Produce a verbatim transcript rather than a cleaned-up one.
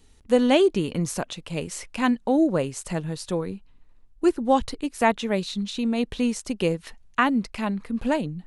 The lady in such a case can always tell her story, with what exaggeration she may please to give, and can complain.